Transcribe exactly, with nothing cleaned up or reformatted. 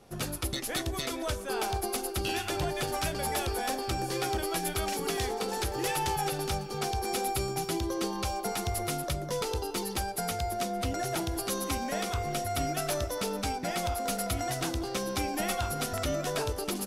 Écoute-moi ça. Lève-moi des problèmes graves, hein. Sinon vraiment je vais mourir. Yeah. Inata, Inema, Inata, Inema, Inata, Inema, Inata.